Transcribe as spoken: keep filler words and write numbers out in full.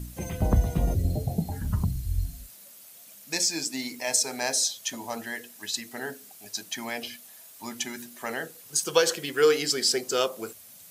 This is the S M S two hundred receipt printer. It's a two inch Bluetooth printer. This device can be really easily synced up with